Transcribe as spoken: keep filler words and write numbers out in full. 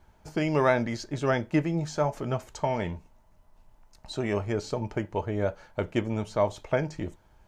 The theme around is, is around giving yourself enough time. So you'll hear some people here have given themselves plenty of